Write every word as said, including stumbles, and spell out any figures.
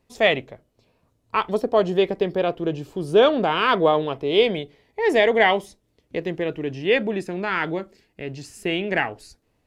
atmosférica. Ah, você pode ver que a temperatura de fusão da água a um A T M é zero graus. E a temperatura de ebulição da água é de cem graus.